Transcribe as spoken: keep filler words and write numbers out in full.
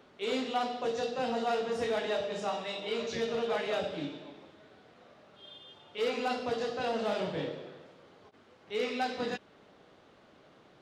एक लाख पचहत्तर हजार रुपए से गाड़ी आपके सामने, एक क्षेत्र गाड़ी आपकी एक लाख पचहत्तर हजार रुपए, एक लाख पचहत्तर